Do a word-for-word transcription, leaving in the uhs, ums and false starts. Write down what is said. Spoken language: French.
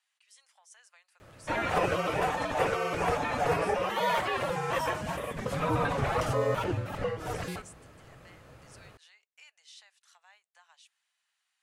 Cuisine française va une fois de plus. Des O N G et des chefs travaillent d'arrache-pied.